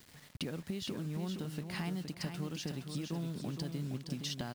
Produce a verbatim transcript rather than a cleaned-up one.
Die Europäische Union dürfe keine diktatorische Regierung unter den Mitgliedstaaten